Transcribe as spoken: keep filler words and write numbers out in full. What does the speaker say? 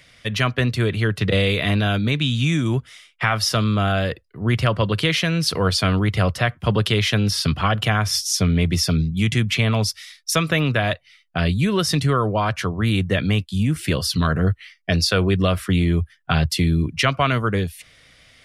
jump into it here today. And uh, maybe you have some uh, retail publications or some retail tech publications, some podcasts, some maybe some YouTube channels, something that uh, you listen to or watch or read that make you feel smarter. And so we'd love for you uh, to jump on over to